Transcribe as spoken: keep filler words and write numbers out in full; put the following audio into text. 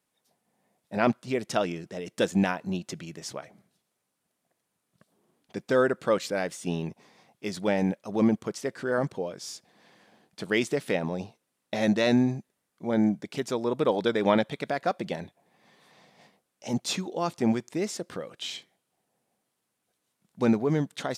And I'm here to tell you that it does not need to be this way. The third approach that I've seen is when a woman puts their career on pause to raise their family, and then when the kids are a little bit older, they want to pick it back up again. And too often with this approach, when the woman tries